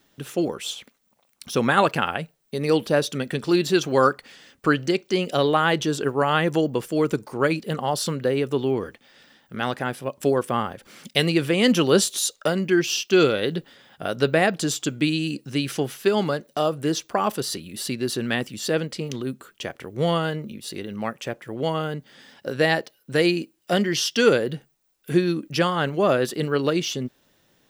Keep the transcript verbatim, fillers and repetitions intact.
divorce. So Malachi in the Old Testament concludes his work predicting Elijah's arrival before the great and awesome day of the Lord. Malachi four five. And the evangelists understood uh, the Baptist to be the fulfillment of this prophecy. You see this in Matthew seventeen, Luke chapter one, you see it in Mark chapter one, that they understood who John was in relation